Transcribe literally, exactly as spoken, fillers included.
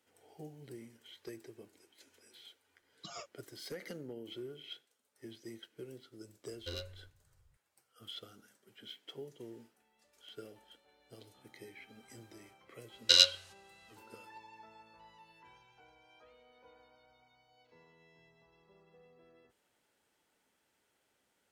holy state of upliftedness. But the second Moses is the experience of the desert of Sinai, which is total self-nullification in the presence of God.